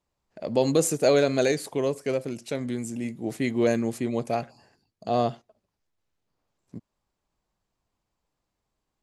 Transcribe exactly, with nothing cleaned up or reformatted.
بنبسط قوي لما الاقي سكورات كده في الشامبيونز ليج، وفي جوان وفي متعة. اه.